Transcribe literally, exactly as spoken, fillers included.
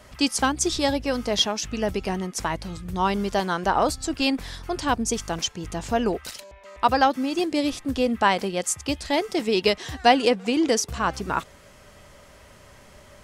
Die zwanzigjährige und der Schauspieler begannen zweitausendneun miteinander auszugehen und haben sich dann später verlobt. Aber laut Medienberichten gehen beide jetzt getrennte Wege, weil ihr wildes Party machen.